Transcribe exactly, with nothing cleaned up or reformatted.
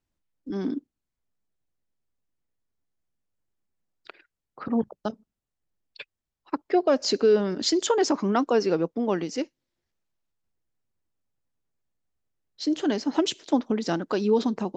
음. 그런가? 학교가 지금 신촌에서 강남까지가 몇 분 걸리지? 신촌에서 삼십 분 정도 걸리지 않을까? 이 호선 타고